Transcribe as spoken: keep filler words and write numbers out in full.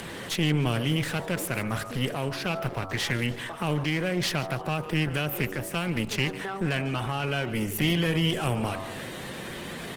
چې مالی خطر سره مخ دي او شاته پاتې شوي او ډیری شاته پاتې داسې کسان دي چې لنډمهاله ویزې لري او مال